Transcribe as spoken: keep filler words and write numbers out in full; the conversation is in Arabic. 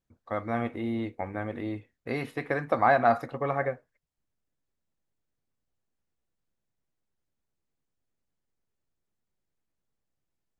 كنا بنعمل ايه كنا بنعمل ايه ايه افتكر انت معايا، انا افتكر كل حاجه.